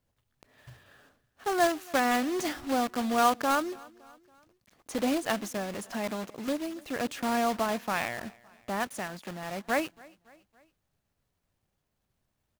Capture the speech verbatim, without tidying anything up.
Hello, friend. Welcome, welcome. Today's episode is titled Living Through a Trial by Fire. That sounds dramatic, right?